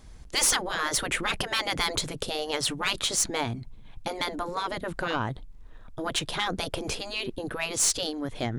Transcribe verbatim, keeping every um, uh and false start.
This it was which recommended them to the king as righteous men, and men beloved of God, on which account they continued in great esteem with him.